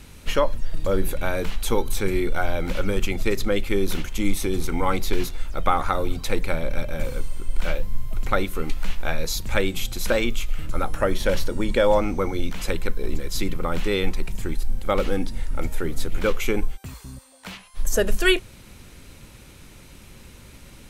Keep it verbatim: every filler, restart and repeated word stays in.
Shop, where we've uh, talked to um, emerging theatre makers and producers and writers about how you take a, a, a, a play from uh, page to stage, and that process that we go on when we take a, you know, the seed of an idea and take it through to development and through to production. So the three